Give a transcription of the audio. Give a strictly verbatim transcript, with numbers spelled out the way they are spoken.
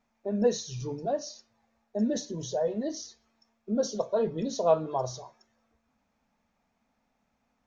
ama s tjumma-s, ama s tewseɛ-ines, ama s leqrib-ines ɣer lmersa.